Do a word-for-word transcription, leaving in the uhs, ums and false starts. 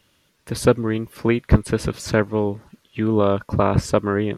The submarine fleet consists of several "Ula"-class submarines.